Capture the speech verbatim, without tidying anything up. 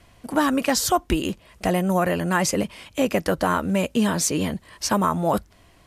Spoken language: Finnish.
vähän mikä sopii tälle nuorelle naiselle, eikä tota, me ihan siihen samaan muottiin.